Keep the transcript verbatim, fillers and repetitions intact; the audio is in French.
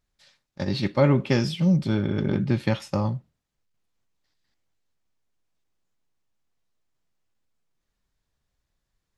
Euh, J'ai pas l'occasion de, de faire ça.